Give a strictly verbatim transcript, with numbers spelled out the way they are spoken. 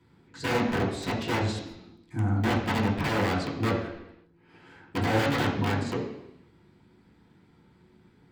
Examples such as uh, not getting a pay rise at work, with a mindset